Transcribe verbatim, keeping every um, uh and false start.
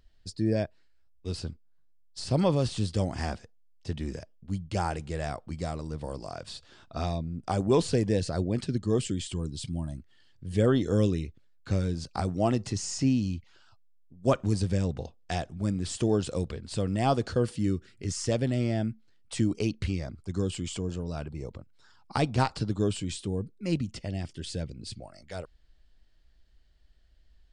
Let's do that. Listen, some of us just don't have it to do that. We got to get out. We got to live our lives. Um, I will say this. I went to the grocery store this morning very early because I wanted to see what was available at when the stores open. So now the curfew is seven a.m. to eight p.m. The grocery stores are allowed to be open. I got to the grocery store maybe ten after seven this morning. I got it.